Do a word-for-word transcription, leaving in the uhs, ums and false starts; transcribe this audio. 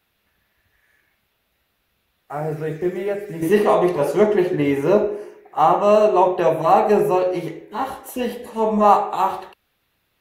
Also ich bin mir jetzt nicht sicher, ob ich das wirklich lese, aber laut der Waage soll ich achtzig Komma acht